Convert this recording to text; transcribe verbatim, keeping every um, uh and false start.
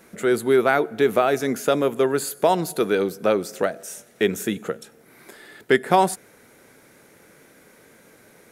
countries without devising some of the response to those, those threats in secret. Because